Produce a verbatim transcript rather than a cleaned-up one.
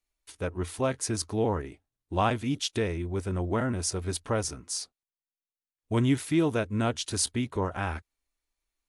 that reflects His glory, live each day with an awareness of His presence. When you feel that nudge to speak or act,